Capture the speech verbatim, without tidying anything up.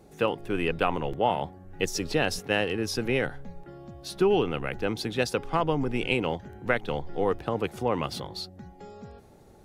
felt through the abdominal wall, it suggests that it is severe. Stool in the rectum suggests a problem with the anal, rectal, or pelvic floor muscles.